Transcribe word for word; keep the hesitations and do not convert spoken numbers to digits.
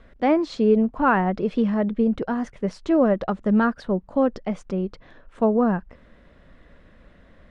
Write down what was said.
Then she inquired if he had been to ask the steward of the Maxwell Court estate for work.